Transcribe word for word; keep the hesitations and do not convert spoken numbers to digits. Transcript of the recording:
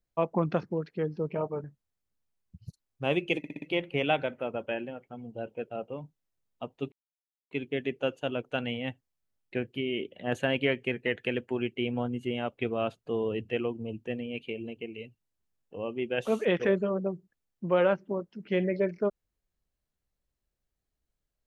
आप कौन सा स्पोर्ट्स खेलते हो, क्या पता। मैं भी क्रिकेट खेला करता था पहले, मतलब मैं घर पे था तो। अब तो क्रिकेट इतना अच्छा लगता नहीं है, क्योंकि ऐसा है कि क्रिकेट के लिए पूरी टीम होनी चाहिए आपके पास, तो इतने लोग मिलते नहीं है खेलने के लिए। तो अभी बस मतलब तो। ऐसे तो मतलब बड़ा स्पोर्ट तो खेलने के लिए तो